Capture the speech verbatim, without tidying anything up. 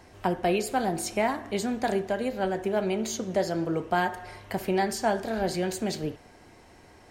El País Valencià és un territori relativament subdesenvolupat que finança altres regions més riques.